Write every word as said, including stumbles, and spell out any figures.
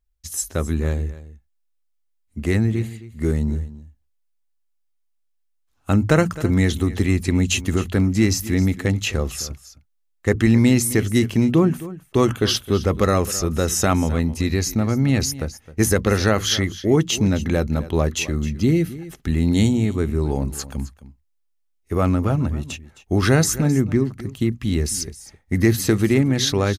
представляет Генрих Гёйне. Антракт между третьим и четвертым действиями кончался. Капельмейстер Геккендорф только что добрался до самого интересного места, изображавший очень наглядно плач иудеев в пленении вавилонском. Иван Иванович ужасно любил такие пьесы, где все время шла